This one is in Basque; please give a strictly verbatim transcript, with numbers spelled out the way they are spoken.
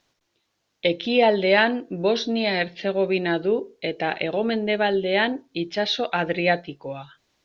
Ekialdean Bosnia-Herzegovina du eta hego-mendebaldean itsaso Adriatikoa.